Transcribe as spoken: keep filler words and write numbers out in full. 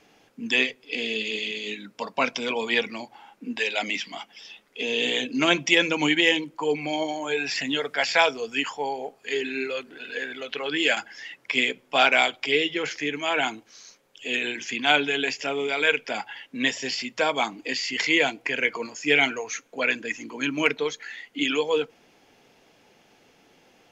de, eh, por parte del gobierno de la misma. Eh, no entiendo muy bien cómo el señor Casado dijo el, el otro día que para que ellos firmaran el final del estado de alerta necesitaban, exigían que reconocieran los cuarenta y cinco mil muertos y luego